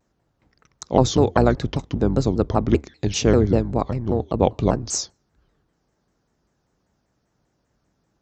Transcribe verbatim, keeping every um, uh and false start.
Also, I like to talk to members of the public and share with them what I know about plants.